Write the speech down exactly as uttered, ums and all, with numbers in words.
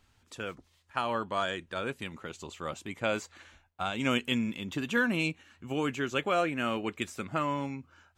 to power by dilithium crystals for us because, uh, you know, in Into the Journey, Voyager's like, well, you know, what gets them home